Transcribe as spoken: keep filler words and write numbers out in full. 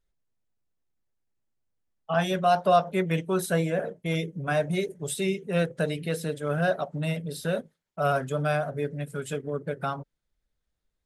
हाँ, ये बात तो आपकी बिल्कुल सही है कि मैं भी उसी अ, तरीके से जो है अपने इस अ, जो मैं अभी अपने फ्यूचर गोल पे काम